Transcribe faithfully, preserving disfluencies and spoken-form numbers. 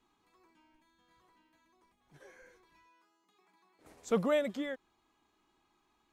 So Granite Gear